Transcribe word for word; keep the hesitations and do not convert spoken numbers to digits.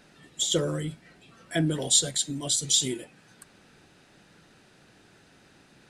Surrey and Middlesex must have seen it.